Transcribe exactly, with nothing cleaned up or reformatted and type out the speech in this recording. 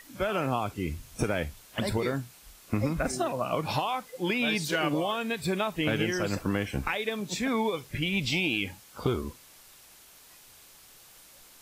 Bet on hockey today on Thank Twitter. Mm-hmm. That's not allowed. Hawk leads nice one to nothing. I didn't Here's information. Item two of P G. Clue.